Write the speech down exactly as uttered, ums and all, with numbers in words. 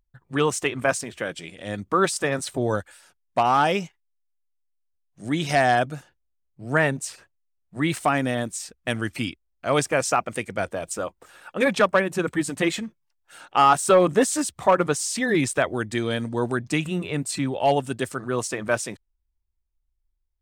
real estate investing strategy. And BRRRR stands for buy, rehab, rent, refinance, and repeat. I always got to stop and think about that. So I'm going to jump right into the presentation. Uh, so this is part of a series that we're doing where we're digging into all of the different real estate investing